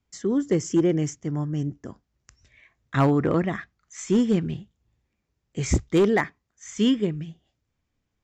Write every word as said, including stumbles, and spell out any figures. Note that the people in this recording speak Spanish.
Jesús decir en este momento: Aurora, sígueme. Estela, sígueme.